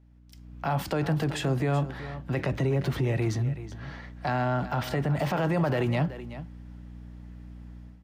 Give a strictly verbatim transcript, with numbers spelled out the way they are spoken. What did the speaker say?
Αυτό ήταν το επεισόδιο δεκατρία του Φλιαρίζεν. Αυτά ήταν... Έφαγα δύο μανταρίνια.